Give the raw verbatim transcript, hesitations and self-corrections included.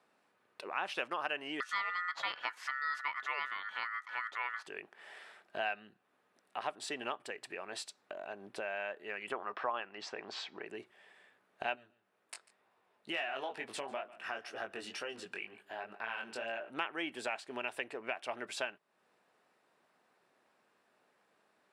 Actually, I've not had any use. It's doing. Um, I haven't seen an update, to be honest, and uh, you know, you don't want to pry on these things really. Um, yeah, a lot of people talk about how how busy trains have been, um, and uh, Matt Reed was asking when I think it'll be back to one hundred percent.